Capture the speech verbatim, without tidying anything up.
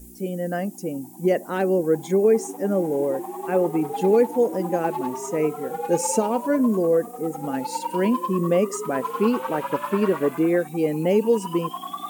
eighteen and nineteen. Yet I will rejoice in the Lord. I will be joyful in God my Savior. The sovereign Lord is my strength. He makes my feet like the feet of a deer. He enables me